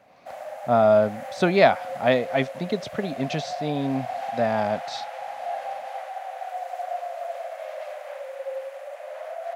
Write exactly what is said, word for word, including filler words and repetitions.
Uh, so yeah, I, I think it's pretty interesting that